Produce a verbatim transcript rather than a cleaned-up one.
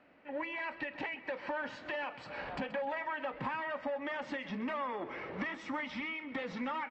We have to take the first steps to deliver the powerful message, no, this regime does not